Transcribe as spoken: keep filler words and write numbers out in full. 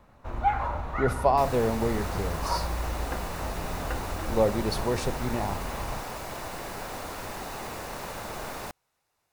your Father and we're your kids. Lord, we just worship you now.